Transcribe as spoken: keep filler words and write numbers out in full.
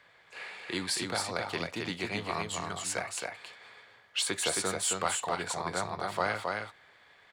Et aussi, et par, aussi la par la qualité des grains vendus en sac. sac. Je sais que ça, ça sonne super condescendant, mon affaire,